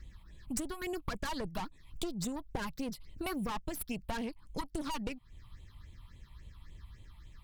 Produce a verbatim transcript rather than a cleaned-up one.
ਜਦੋਂ ਮੈਨੂੰ ਪਤਾ ਲੱਗਾ ਕਿ ਜੋ ਪੈਕੇਜ ਮੈਂ ਵਾਪਸ ਕੀਤਾ ਹੈ ਉਹ ਤੁਹਾਡੇ